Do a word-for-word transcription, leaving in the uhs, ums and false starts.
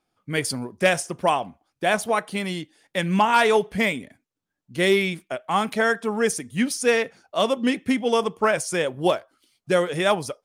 Mason, that's the problem. That's why Kenny, in my opinion, gave an uncharacteristic. You said, other people of the press said what? There, that was